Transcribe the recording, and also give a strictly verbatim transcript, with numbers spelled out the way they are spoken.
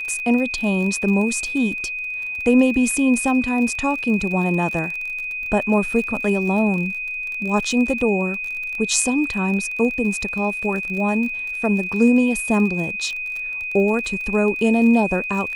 and retains the most heat. They may be seen sometimes talking to one another, but more frequently alone, watching the door, which sometimes opens to call forth one from the gloomy assemblage, or to throw in another out